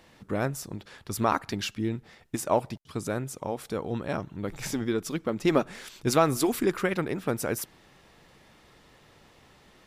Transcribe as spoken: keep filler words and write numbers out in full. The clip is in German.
Brands und das Marketing spielen, ist auch die Präsenz auf der O M R. Und da sind wir wieder zurück beim Thema. Es waren so viele Creator und Influencer als